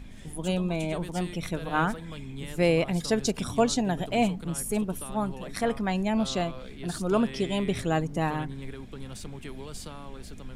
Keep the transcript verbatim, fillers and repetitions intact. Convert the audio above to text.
עוברים, עוברים כחברה, ואני חושבת שככל שנראה נשים בפרונט, חלק מהעניין הוא שאנחנו לא מכירים בכלל את ה...